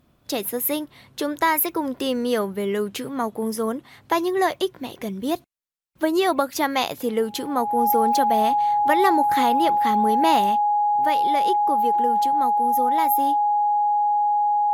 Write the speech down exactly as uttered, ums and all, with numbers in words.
Trẻ sơ sinh, chúng ta sẽ cùng tìm hiểu về lưu trữ máu cuống rốn và những lợi ích mẹ cần biết. Với nhiều bậc cha mẹ thì lưu trữ máu cuống rốn cho bé vẫn là một khái niệm khá mới mẻ. Vậy lợi ích của việc lưu trữ máu cuống rốn là gì?